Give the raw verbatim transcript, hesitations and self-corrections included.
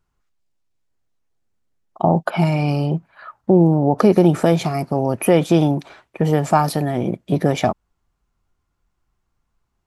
OK，嗯，我可以跟你分享一个我最近就是发生的一个小。